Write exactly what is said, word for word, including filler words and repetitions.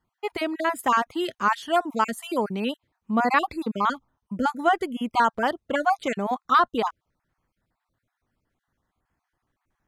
તેમના સાથી આશ્રમવાસીઓને મરાઠીમાં ભગવદ ગીતા પર પ્રવચનો આપ્યા.